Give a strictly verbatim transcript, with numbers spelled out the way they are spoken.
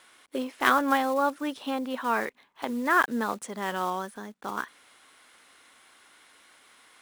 They found my lovely candy heart had not melted at all as I thought.